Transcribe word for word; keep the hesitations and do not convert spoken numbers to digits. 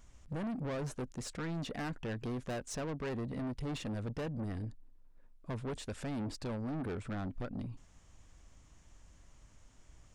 Then it was that the strange actor gave that celebrated imitation of a dead man, of which the fame still lingers round Putney.